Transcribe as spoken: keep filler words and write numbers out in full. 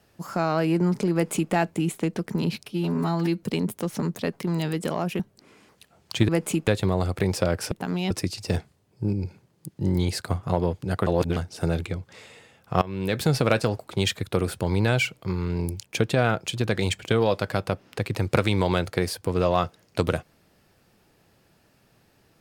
Jednotlivé citáty z tejto knižky Malý princ, to som predtým nevedela, že... Či dáte Malého princa, ak sa tam je. Cítite nízko, alebo ako loďme s energiou. Um, ja by som sa vrátil ku knižke, ktorú spomínaš. Um, čo ťa, čo ťa tak inšpirovalo, taká tá, taký ten prvý moment, kedy si povedala, dobre,